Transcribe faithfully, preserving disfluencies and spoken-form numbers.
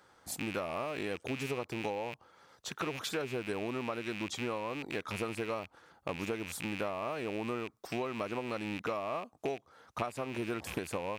있습니다. 예, 고지서 같은 거 체크를 확실히 하셔야 돼요. 오늘 만약에 놓치면 예, 가산세가 무지하게 붙습니다. 예, 오늘 구월 마지막 날이니까 꼭 가상 계좌를 통해서